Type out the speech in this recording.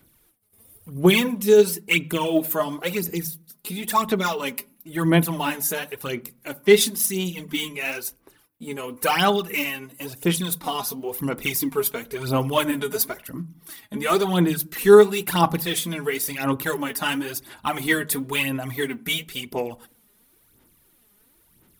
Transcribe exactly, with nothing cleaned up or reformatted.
when does it go from, I guess, it's, can you talk about like your mental mindset, if like efficiency and being as, you know, dialed in as efficient as possible from a pacing perspective is on one end of the spectrum. And the other one is purely competition and racing. I don't care what my time is. I'm here to win. I'm here to beat people.